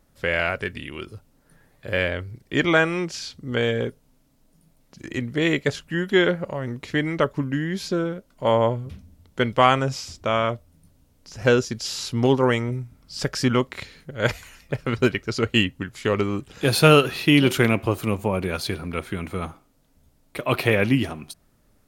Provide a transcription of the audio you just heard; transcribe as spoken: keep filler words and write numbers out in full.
færdig ud. Uh, et eller andet med en væg af skygge, og en kvinde, der kunne lyse, og Ben Barnes, der havde sit smoldering, sexy look. Jeg ved ikke, det så helt vildt fjollet ud. Jeg sad hele traileren og prøvede at finde ud af, hvor jeg har set ham der fyren før. Og kan jeg lide ham?